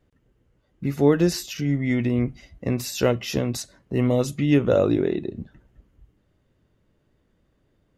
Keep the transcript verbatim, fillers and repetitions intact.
Before distributing instructions, they must be evaluated.